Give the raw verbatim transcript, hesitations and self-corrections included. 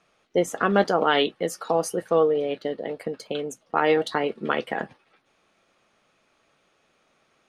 This amygdalite is coarsely foliated and contains biotite mica.